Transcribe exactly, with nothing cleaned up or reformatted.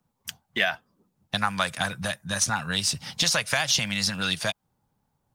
Yeah. And I'm like, I, that that's not racist. Just like fat shaming isn't really fat.